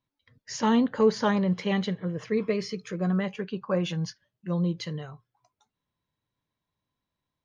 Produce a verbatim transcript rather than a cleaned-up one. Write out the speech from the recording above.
Sine, cosine, and tangent are the three basic trigonometric equations you'll need to know.